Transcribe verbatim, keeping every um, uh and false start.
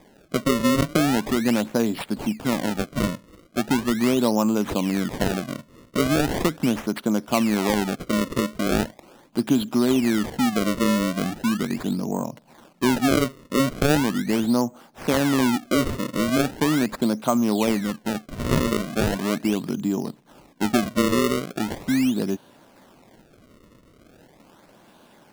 But there's nothing that you're going to face that you can't overcome, because the greater one lives on the inside of you. There's no sickness that's going to come your way that's going to take you out, because greater is He that is in you than he that is in the world. There's no infirmity, there's no family issue, there's no thing that's going to come your way that the Spirit of God won't be able to deal with, because greater is He that is